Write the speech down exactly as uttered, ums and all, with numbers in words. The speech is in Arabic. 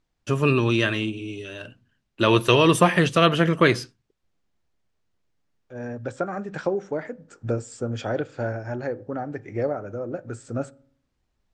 اشوف انه يعني آه، لو اتسوق له صح يشتغل بشكل كويس. آه، بس انا عندي تخوف واحد، بس مش عارف ه- هل هيكون عندك اجابه على ده ولا لا. بس مثلا